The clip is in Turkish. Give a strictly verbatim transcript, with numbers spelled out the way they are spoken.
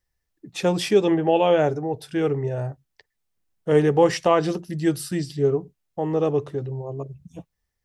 Çalışıyordum, bir mola verdim, oturuyorum ya. Öyle boş dağcılık videosu izliyorum. Onlara bakıyordum vallahi.